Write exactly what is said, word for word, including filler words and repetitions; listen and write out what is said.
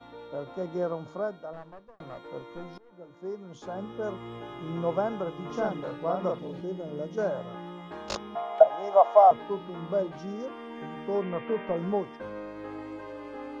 perché era un freddo alla Madonna, perché gioca il film sempre in novembre-dicembre, quando poteva in leggera. Aveva fatto tutto un bel giro intorno a tutto il mucchio.